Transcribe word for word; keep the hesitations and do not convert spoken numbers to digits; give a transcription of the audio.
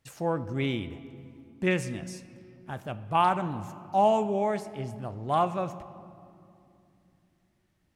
for greed, business. At the bottom of all wars is the love of